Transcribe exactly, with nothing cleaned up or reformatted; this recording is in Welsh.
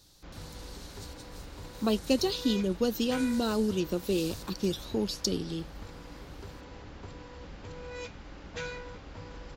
Mae gyda hi newyddion mawr iddo fe ac i'r holl deulu.